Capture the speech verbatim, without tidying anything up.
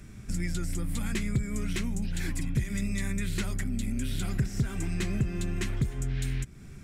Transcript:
За словами вывожу, тебе меня не жалко, мне не жалко самому.